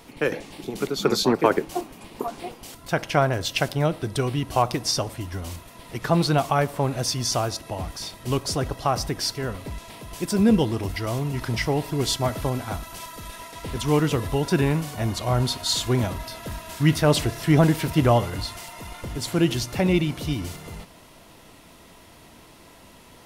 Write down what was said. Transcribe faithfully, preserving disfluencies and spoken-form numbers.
Hey, can you put this, put in, this in your pocket? Tech China is checking out the Dobi Pocket Selfie Drone. It comes in an iPhone S E-sized box. It looks like a plastic scarab. It's a nimble little drone you control through a smartphone app. Its rotors are bolted in and its arms swing out. Retails for three hundred fifty dollars. Its footage is ten eighty p.